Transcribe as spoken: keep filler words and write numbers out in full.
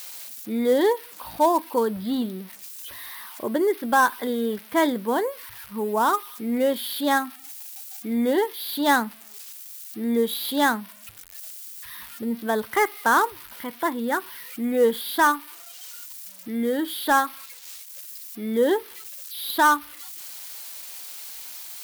لو كروكوديل. وبالنسبة للكلب هو لو شيان لو شيان لو شيان. بالنسبة للقطة القطة هي لو شا لو شا لو شا.